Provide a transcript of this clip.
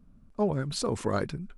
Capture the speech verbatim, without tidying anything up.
Oh, I am so frightened.